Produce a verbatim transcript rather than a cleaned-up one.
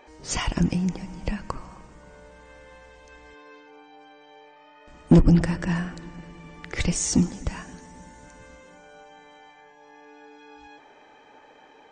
사람의 인연이라고. 누군가가 그랬습니다.